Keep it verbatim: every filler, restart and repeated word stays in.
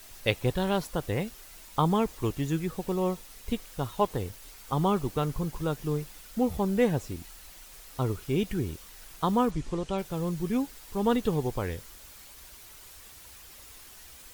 একেটা ৰাস্তাতে আমাৰ প্ৰতিযোগীসকলৰ ঠিক কাষতে আমাৰ দোকানখন খোলাক লৈ মোৰ সন্দেহ আছিল আৰু সেইটোৱেই আমাৰ বিফলতাৰ কাৰণ বুলিও প্ৰমাণিত হ'ব পাৰে।